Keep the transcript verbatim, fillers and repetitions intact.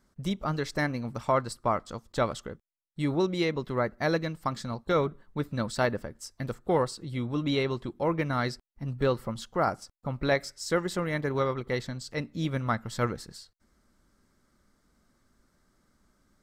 deep understanding of the hardest parts of JavaScript. You will be able to write elegant functional code with no side effects. And of course, you will be able to organize and build from scratch complex service-oriented web applications and even microservices.